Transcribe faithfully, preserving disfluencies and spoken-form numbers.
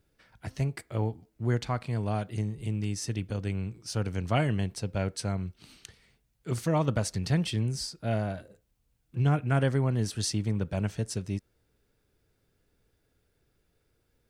I think oh, we're talking a lot in, in the city building sort of environment about, um, for all the best intentions, uh, not not everyone is receiving the benefits of these.